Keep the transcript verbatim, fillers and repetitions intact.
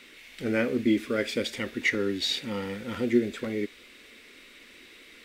and that would be for excess temperatures, uh, one hundred twenty